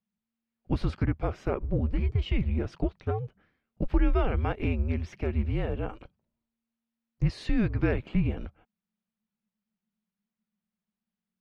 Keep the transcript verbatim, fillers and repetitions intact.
Och så ska du passa både i det kyliga Skottland och på den varma engelska rivieran. Det sög verkligen.